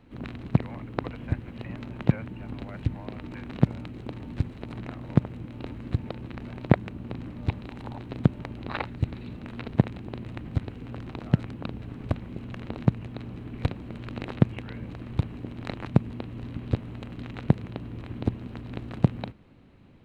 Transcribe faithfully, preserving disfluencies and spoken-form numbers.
you want to put a sentence in that says Kevin Westmoreland is uh,